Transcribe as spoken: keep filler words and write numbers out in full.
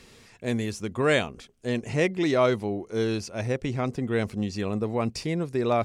And there's the ground. And Hagley Oval is a happy hunting ground for New Zealand. They've won ten of their last